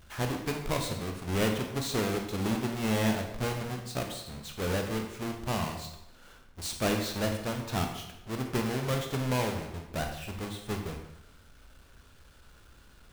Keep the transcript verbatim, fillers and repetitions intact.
Had it been possible for the edge of the syrup to leave in the air a permanent substance wherever it flew past, the space left untouched would have been almost a mould of Bathsheba's figure.